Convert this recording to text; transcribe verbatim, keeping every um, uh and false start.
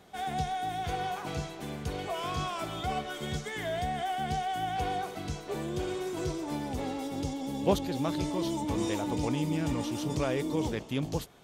Bosques mágicos donde la toponimia nos susurra ecos de tiempos